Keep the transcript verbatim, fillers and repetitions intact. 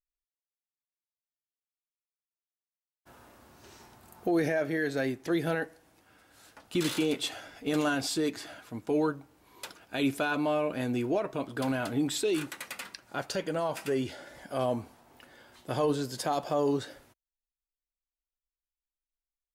What we have here is a three hundred cubic inch inline six from Ford, eighty-five model, and the water pump's gone out. And you can see I've taken off the um, the hoses, the top hose,